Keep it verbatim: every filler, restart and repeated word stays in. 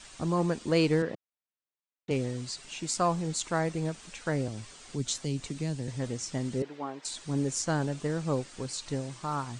A moment later, stairs, she saw him striding up the trail, which they together had ascended once when the sun of their hope was still high.